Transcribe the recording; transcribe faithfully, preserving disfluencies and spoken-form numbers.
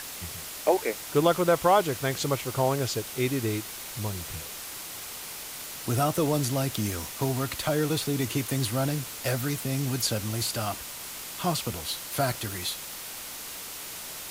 Okay. Good luck with that project. Thanks so much for calling us at eight eight eight, money pit. Without the ones like you, who work tirelessly to keep things running, everything would suddenly stop. Hospitals, factories,